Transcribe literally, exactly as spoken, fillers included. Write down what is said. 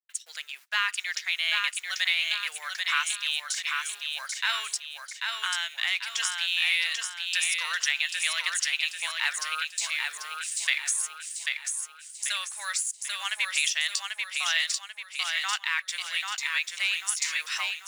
it's holding you back in your training, back it's limiting your capacity to work out, work out, um, and it can just be discouraging and feel like it's taking forever to fix, fix. So of course, we want to be patient, but if you're not actively doing things to help